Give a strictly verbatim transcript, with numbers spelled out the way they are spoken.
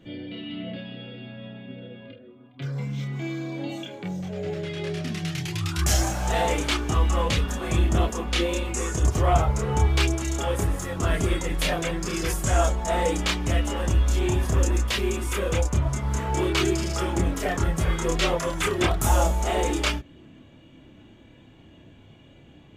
Hey, I'm rolling clean off a beam in the drop. Voices in my head, they telling me to stop. Hey, got twenty G's for the keys to them. What do you do when Captain turn your lover to a op? Hey.